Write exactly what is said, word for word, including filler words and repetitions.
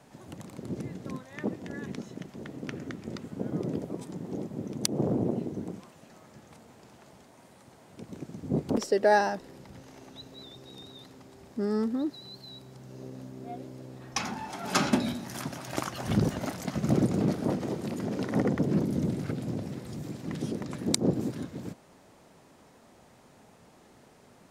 To drive. Mm-hmm.